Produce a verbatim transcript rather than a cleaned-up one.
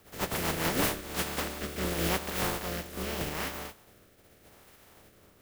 Oke, kita lihat pengawetnya ya.